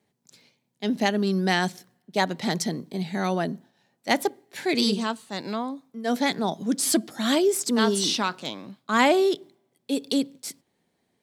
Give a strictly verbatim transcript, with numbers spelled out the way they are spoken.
amphetamine, meth, gabapentin, and heroin. That's a pretty... Do we have fentanyl? No fentanyl, which surprised me. That's shocking. I... It... it